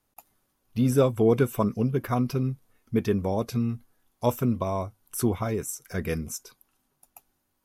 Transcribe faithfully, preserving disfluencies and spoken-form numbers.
Dieser wurde von Unbekannten mit den Worten „offenbar zu heiß“ ergänzt.